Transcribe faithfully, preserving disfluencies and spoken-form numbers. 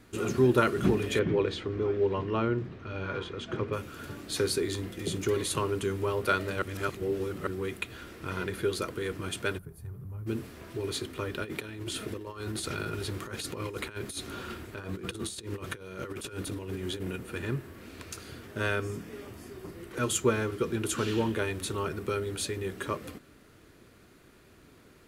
has ruled out recalling Jed Wallace from Millwall on loan uh, as, as cover. Says that he's, in, he's enjoying his time and doing well down there in Millwall every week, uh, and he feels that will be of most benefit to him at the moment. Wallace has played eight games for the Lions uh, and is impressed by all accounts. Um, it doesn't seem like a, a return to Molineux is imminent for him. Um, elsewhere, we've got the under twenty-one game tonight in the Birmingham Senior Cup.